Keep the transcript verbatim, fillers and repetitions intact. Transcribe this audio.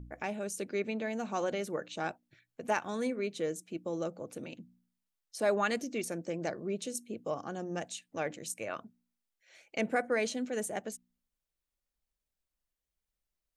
I host a Grieving During the Holidays workshop, but that only reaches people local to me. So I wanted to do something that reaches people on a much larger scale. In preparation for this episode,